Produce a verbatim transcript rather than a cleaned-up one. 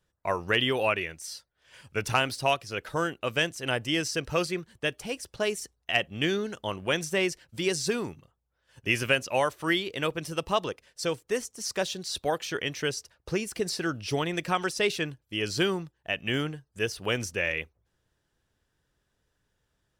Our radio audience. The Times Talk is a current events and ideas symposium that takes place at noon on Wednesdays via Zoom. These events are free and open to the public, so if this discussion sparks your interest, please consider joining the conversation via Zoom at noon this Wednesday.